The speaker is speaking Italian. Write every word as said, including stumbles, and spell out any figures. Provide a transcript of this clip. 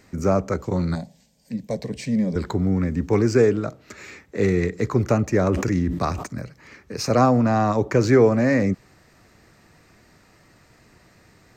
con il patrocinio del comune di Polesella e, e con tanti altri partner. Sarà una occasione